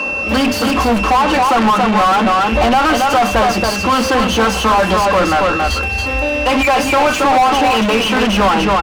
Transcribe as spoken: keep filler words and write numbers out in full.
leaks of cool projects I'm working on, and other stuff that's exclusive just for our Discord members. Thank you guys so much for watching, and make sure to join.